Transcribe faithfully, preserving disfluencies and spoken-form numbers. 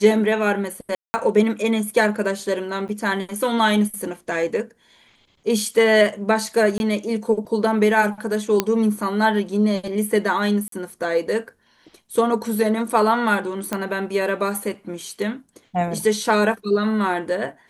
Cemre var mesela. O benim en eski arkadaşlarımdan bir tanesi. Onunla aynı sınıftaydık. İşte başka yine ilkokuldan beri arkadaş olduğum insanlar yine lisede aynı sınıftaydık. Sonra kuzenim falan vardı. Onu sana ben bir ara bahsetmiştim. Evet. İşte Şara falan vardı.